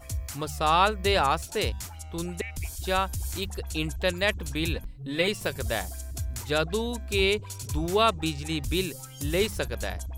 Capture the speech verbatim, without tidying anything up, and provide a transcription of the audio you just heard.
मसाल दे आस्तै, तुं'दे बिच्चा इक इंटरनेट बिल लेई सकदा ऐ, जदूं के दूआ बिजली बिल लेई सकदा ऐ।